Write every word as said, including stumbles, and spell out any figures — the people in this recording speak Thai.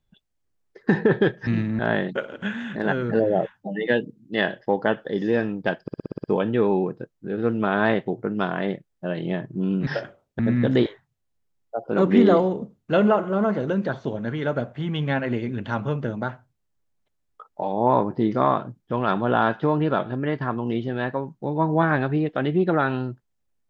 อืม ใช่นั่นเออแหละก็เลยแบบตอนนี้ก็เนี่ยโฟกัสไอ้เรื่องจัดสวนอยู่หรือต้นไม้ปลูกต้นไม้อะไรเงี้ยอืมอืมก็ก็ดีก็สนุกดี เออพี่แล้วแล้วแล้วแล้วนอกจากเรื่องจัดสวนนะพี่แล้วแบบพี่มีงานอะไรอย่างอื่นทำเพิ่มเติมปะอ๋อบางทีก็ช่วงหลังเวลาช่วงที่แบบถ้าไม่ได้ทำตรงนี้ใช่ไหมก็ก็ว่างๆครับพี่ตอนนี้พี่กำลัง